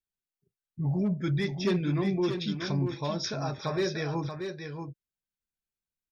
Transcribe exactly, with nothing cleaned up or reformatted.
Le groupe détient de nombreux titres en France à travers des reprises.